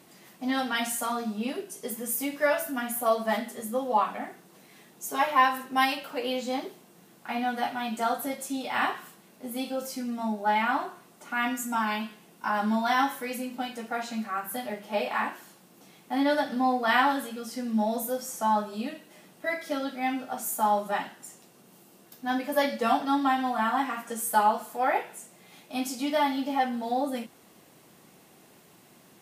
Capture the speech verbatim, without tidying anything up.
I know my solute is the sucrose, my solvent is the water. So I have my equation. I know that my delta T F is equal to molal times my uh, molal freezing point depression constant, or K F. And I know that molal is equal to moles of solute per kilogram of solvent. Now, because I don't know my molal, I have to solve for it. And to do that, I need to have moles. And